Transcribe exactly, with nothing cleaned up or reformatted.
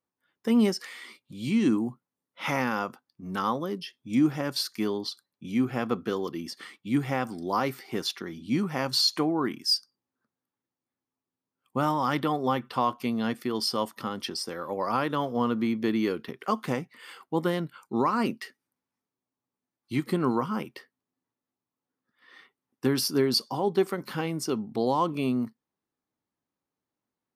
Thing is, you have knowledge, you have skills, you have abilities, you have life history, you have stories. Well, I don't like talking, I feel self-conscious there, or I don't want to be videotaped. Okay, well then write. You can write. There's, there's all different kinds of blogging